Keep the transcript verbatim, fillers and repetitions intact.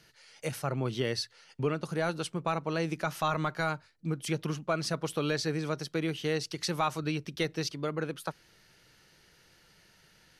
εφαρμογές. Μπορεί να το χρειάζονται, ας πούμε, πάρα πολλά ειδικά φάρμακα με τους γιατρούς που πάνε σε αποστολές σε δύσβατες περιοχές και ξεβάφονται οι ετικέτες και μπορεί να μπερδέψουν τα.